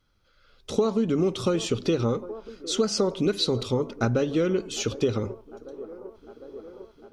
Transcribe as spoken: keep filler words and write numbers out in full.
trois rue de Montreuil-sur-Thérain, soixante, neuf cent trente à Bailleul-sur-Thérain